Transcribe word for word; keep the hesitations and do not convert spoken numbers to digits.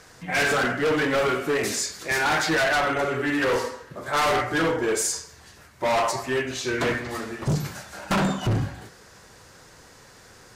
as I'm building other things. And actually I have another video of how to build this box if you're interested in making one of these.